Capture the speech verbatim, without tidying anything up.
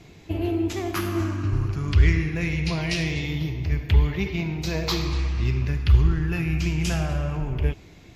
புது வெள்ளை மழை இங்கு பொழிகின்றது இந்த கொள்ளை நிலா